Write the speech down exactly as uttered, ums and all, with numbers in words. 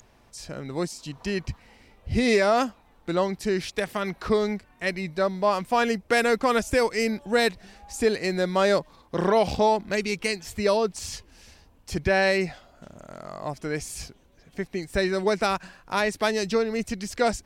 Um, the voices you did hear belong to Stefan Kung, Eddie Dunbar, and finally Ben O'Connor, still in red, still in the maillot rojo, maybe against the odds today uh, after this fifteenth stage of the Vuelta a España. Joining me to discuss